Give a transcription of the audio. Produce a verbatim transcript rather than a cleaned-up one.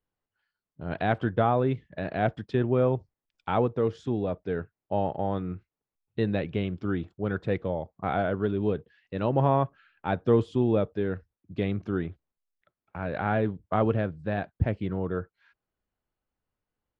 Uh, after Dolly, after Tidwell, I would throw Sewell up there on, on in that game three, winner take all. I, I really would. In Omaha, I'd throw Sewell up there, game three. I, I I would have that pecking order.